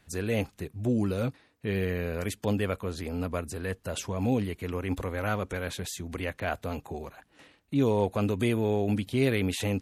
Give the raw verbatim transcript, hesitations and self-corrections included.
barzellette. Bull eh, rispondeva così, una barzelletta a sua moglie che lo rimproverava per essersi ubriacato ancora. Io quando bevo un bicchiere mi sento